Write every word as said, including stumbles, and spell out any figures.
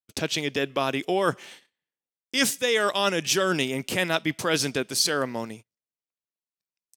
touching a dead body, or if they are on a journey and cannot be present at the ceremony.